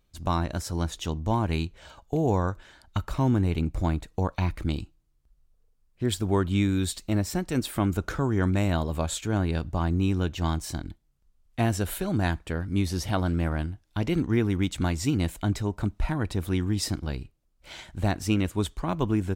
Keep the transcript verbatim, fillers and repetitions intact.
by a celestial body or a culminating point or acme. Here's the word used in a sentence from the Courier Mail of Australia by Neela Johnson. As a film actor, muses Helen Mirren, I didn't really reach my zenith until comparatively recently. That zenith was probably the